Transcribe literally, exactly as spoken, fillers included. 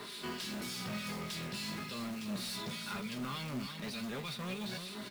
Doncs el meu nom és Andreu Bassols